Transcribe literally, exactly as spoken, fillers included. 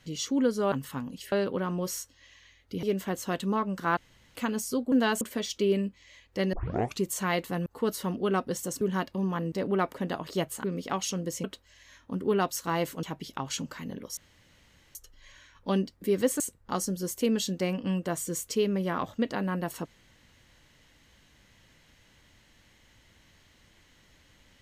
Die Schule soll anfangen. Ich will oder muss, die jedenfalls heute Morgen gerade, kann es so gut, gut verstehen, denn es ist auch die Zeit, wenn man kurz vorm Urlaub ist, das Gefühl hat, oh Mann, der Urlaub könnte auch jetzt, ich fühle mich auch schon ein bisschen und urlaubsreif und habe ich auch schon keine Lust. Und wir wissen aus dem systemischen Denken, dass Systeme ja auch miteinander verbunden